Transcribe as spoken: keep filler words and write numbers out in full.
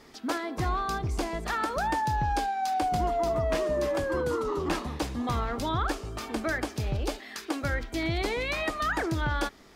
My dog says ah woo. Marwa, birthday, birthday, Marwa.